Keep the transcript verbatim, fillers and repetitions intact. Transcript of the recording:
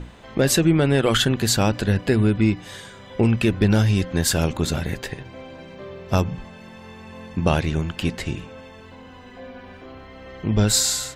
वैसे भी मैंने रोशन के साथ रहते हुए भी उनके बिना ही इतने साल गुजारे थे। अब बारी उनकी थी। बस